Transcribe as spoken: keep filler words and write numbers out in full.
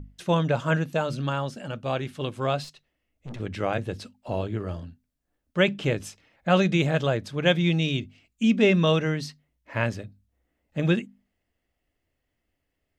transformed one hundred thousand miles and a body full of rust into a drive that's all your own. Brake kits, L E D headlights, whatever you need, eBay Motors has it. And with